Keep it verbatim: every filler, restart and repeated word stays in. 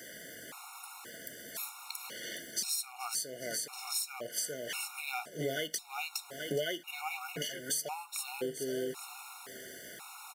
So hard. So hard. So white, white, white, white.